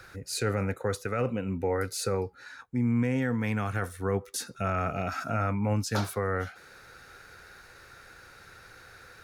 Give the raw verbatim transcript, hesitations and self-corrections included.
serve on the course development board, so we may or may not have roped uh, uh, Monsin for